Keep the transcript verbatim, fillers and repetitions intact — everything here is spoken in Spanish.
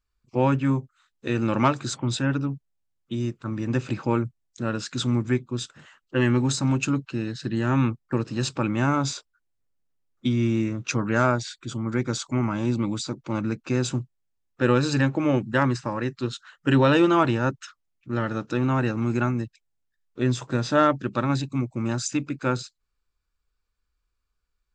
pollo, el normal que es con cerdo y también de frijol. La verdad es que son muy ricos. También me gusta mucho lo que serían tortillas palmeadas y chorreadas, que son muy ricas, como maíz, me gusta ponerle queso, pero esos serían como ya mis favoritos. Pero igual hay una variedad, la verdad hay una variedad muy grande. En su casa preparan así como comidas típicas.